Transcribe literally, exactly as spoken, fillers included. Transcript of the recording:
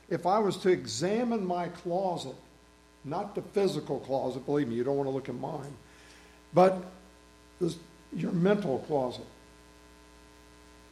If I was to examine my closet, not the physical closet, believe me, you don't want to look at mine, but this, your mental closet,